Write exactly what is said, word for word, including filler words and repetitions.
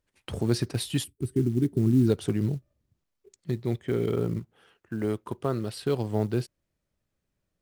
Trouver cette astuce parce qu'elle voulait qu'on lise absolument et donc hem, le copain de ma sœur vendait